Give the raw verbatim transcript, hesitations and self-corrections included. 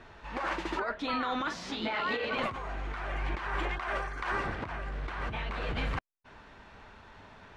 Working on my shit. Now get it. Now get this.